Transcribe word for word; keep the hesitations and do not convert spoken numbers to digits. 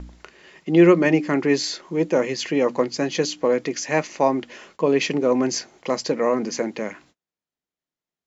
In Europe, many countries with a history of consensus politics have formed coalition governments clustered around the center.